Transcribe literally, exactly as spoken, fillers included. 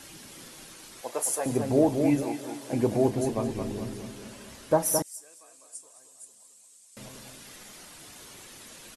Und das ist ein Gebot Jesu, ein Gebot des Evangeliums. Das